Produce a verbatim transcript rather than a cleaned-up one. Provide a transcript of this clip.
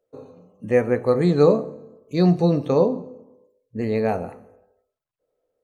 de recorrido y un punto de llegada.